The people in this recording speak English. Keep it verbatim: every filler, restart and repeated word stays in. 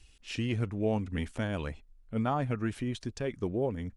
She had warned me fairly, and I had refused to take the warning